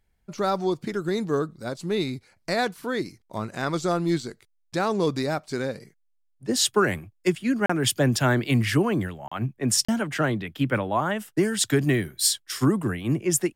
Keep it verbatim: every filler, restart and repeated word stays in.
Travel with Peter Greenberg, that's me, ad-free on Amazon Music. Download the app today. This spring, if you'd rather spend time enjoying your lawn instead of trying to keep it alive, there's good news. TruGreen is the